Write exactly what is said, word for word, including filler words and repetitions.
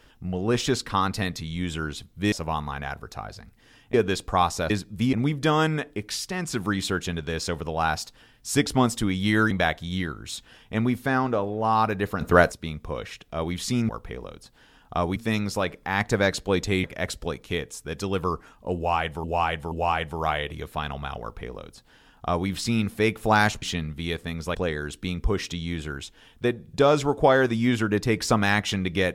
malicious content to users of online advertising. This process is via, and we've done extensive research into this over the last six months to a year, back years, and we found a lot of different threats being pushed. Uh, we've seen more payloads. Uh, we things like active exploitation exploit kits that deliver a wide, wide, wide variety of final malware payloads. Uh, we've seen fake flash via things like players being pushed to users that does require the user to take some action to get